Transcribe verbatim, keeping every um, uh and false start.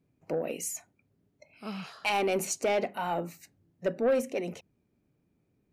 boys. Oh. And instead of the boys getting